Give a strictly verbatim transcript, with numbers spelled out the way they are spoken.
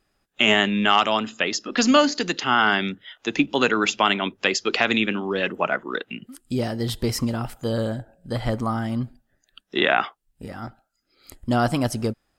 and not on Facebook. Because most of the time, the people that are responding on Facebook haven't even read what I've written. Yeah, they're just basing it off the, the headline. Yeah. Yeah. No, I think that's a good